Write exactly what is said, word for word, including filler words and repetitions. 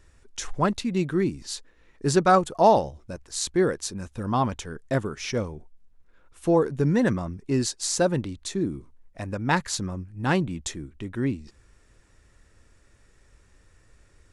Twenty degrees is about all that the spirits in a thermometer ever show, for the minimum is seventy-two and the maximum ninety-two degrees.